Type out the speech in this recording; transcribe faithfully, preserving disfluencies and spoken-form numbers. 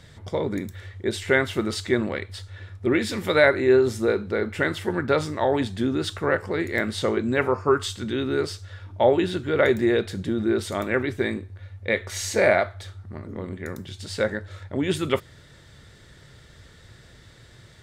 clothing is transfer the skin weights. The reason for that is that the transformer doesn't always do this correctly, and so it never hurts to do this. Always a good idea to do this on everything except, I'm going to go in here in just a second, and we use the